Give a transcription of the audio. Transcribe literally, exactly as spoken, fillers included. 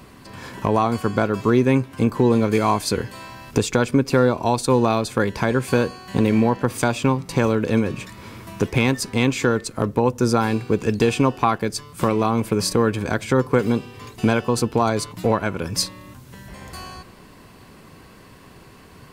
allowing for better breathing and cooling of the officer. The stretch material also allows for a tighter fit and a more professional, tailored image. The pants and shirts are both designed with additional pockets for allowing for the storage of extra equipment, medical supplies, or evidence.